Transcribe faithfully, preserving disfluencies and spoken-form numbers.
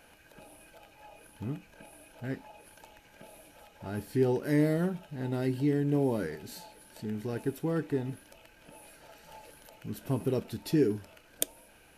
Hmm? Right. I feel air and I hear noise. Seems like it's working. Let's pump it up to two.